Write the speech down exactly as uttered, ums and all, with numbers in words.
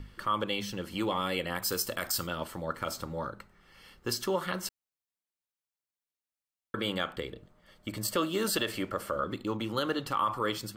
combination of U I and access to X M L for more custom work. This tool had some being updated. You can still use it if you prefer, but you'll be limited to operations